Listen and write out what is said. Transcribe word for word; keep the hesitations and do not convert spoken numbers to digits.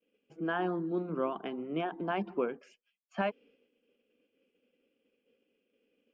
Niall Munro and Nightworks, citing